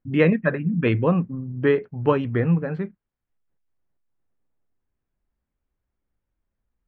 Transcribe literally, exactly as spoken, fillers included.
Dia ini tadinya boy band, be- boy band bukan sih?